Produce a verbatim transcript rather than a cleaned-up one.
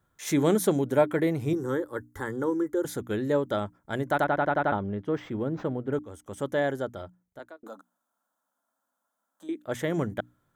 शिवनसमुद्राकडेन ही न्हंय अठ्ठ्याण्णव मीटर सकयल देंवता आनी ताका नामनेचो शिवनसमुद्र घसघसो तयार जाता, ताका गंगा की अशेंय म्हण्टात.